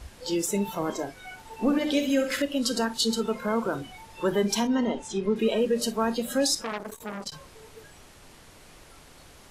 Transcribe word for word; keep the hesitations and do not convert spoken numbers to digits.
Using fodder. We will give you a quick introduction to the program. Within ten minutes, you will be able to write your first bar of fodder.